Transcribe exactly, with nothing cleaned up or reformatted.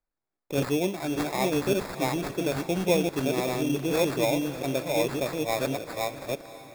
Der Sohn eines Arztes besuchte das Humboldt-Gymnasium in Würzburg an der Kreuzstraße.